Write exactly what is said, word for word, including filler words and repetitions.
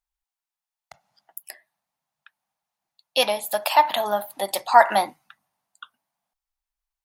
It is the capital of the department.